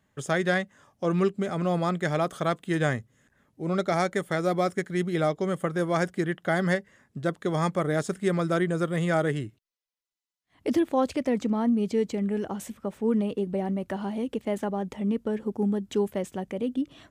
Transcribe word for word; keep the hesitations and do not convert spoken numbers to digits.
बरसाई जाएँ और मुल्क में अमन व अमान के हालात ख़राब किए जाएँ। उन्होंने कहा कि फैज़ाबाद के करीबी इलाकों में फ़र्द वाहिद की रिट कायम है, जबकि वहाँ पर रियासत की अमलदारी नज़र नहीं आ रही। इधर फौज के तर्जुमान मेजर जनरल आसिफ गफूर ने एक बयान में कहा है कि फैज़ाबाद धरने पर हुकूमत जो फैसला करेगी